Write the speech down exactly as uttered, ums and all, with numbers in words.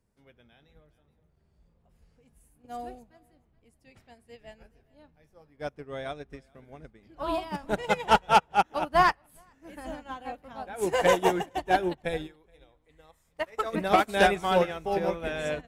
With a nanny or something? It's no. It's too expensive. It's too expensive, and yeah. I saw you got the royalties from Wannabe. Oh yeah. Oh, that. It's another account. That will pay you. That will pay you. You know enough. They don't enough nannies money until uh,